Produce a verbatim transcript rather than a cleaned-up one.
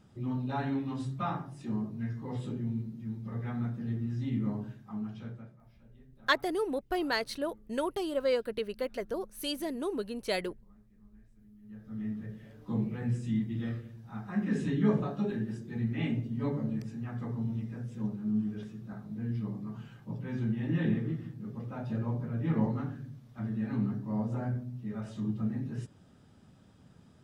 Non dai uno spazio nel corso di un, di un programma televisivo a una certa fascia di età. అతను ముప్పై మ్యాచ్లో నూట ఇరవై ఒకటి వికెట్లతో సీజన్ను ముగించాడు. Comprensibile, anche se io ho fatto degli esperimenti, io quando ho insegnato comunicazione all'università del giorno, ho preso i miei allievi, li ho portati all'Opera di Roma a vedere una cosa che era assolutamente